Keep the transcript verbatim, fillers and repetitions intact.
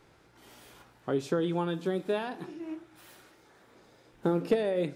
Are you sure you want to drink that? Mm-hmm. Okay.